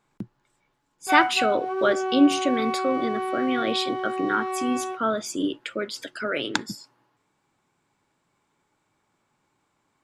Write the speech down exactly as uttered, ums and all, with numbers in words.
Sachschel was instrumental in the formulation of Nazis' policy towards the Karaim.